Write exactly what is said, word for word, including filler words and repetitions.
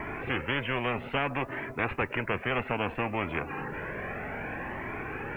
Vídeo lançado nesta quinta-feira. Saudação, bom dia.